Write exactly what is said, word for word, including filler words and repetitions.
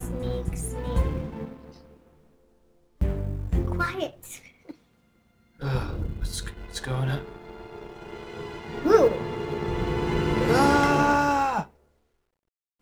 Snake, snake. Be quiet. Uh, what's, what's going on? Woo!